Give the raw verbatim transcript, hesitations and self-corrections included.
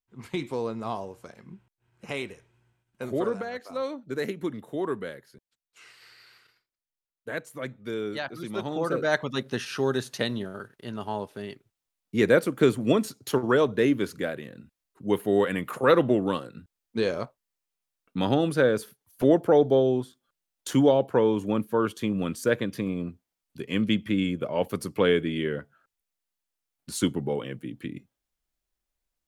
people in the Hall of Fame. Hate it. Quarterbacks though? Do they hate putting quarterbacks in? That's like the yeah. Who's the quarterback had, with like the shortest tenure in the Hall of Fame? Yeah, that's because once Terrell Davis got in with for an incredible run. Yeah, Mahomes has four Pro Bowls, two All Pros, one first team, one second team, the M V P, the Offensive Player of the Year, the Super Bowl M V P.